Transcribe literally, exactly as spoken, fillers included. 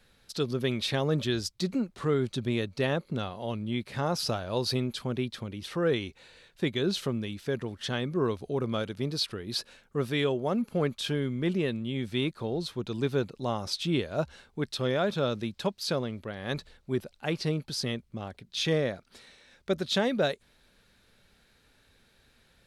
Cost of living challenges didn't prove to be a dampener on new car sales in twenty twenty-three. Figures from the Federal Chamber of Automotive Industries reveal one point two million new vehicles were delivered last year, with Toyota the top-selling brand with eighteen percent market share. But the Chamber